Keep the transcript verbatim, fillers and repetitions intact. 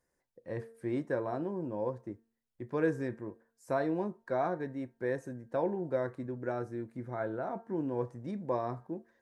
é feita lá no norte. E, por exemplo, sai uma carga de peça de tal lugar aqui do Brasil que vai lá para o norte de barco